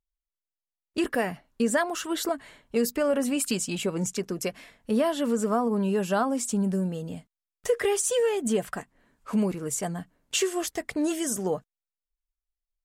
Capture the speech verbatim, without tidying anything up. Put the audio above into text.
Ирка и замуж вышла, и успела развестись еще в институте. Я же вызывала у нее жалость и недоумение. «Ты красивая девка!» — хмурилась она. «Чего ж так не везло?»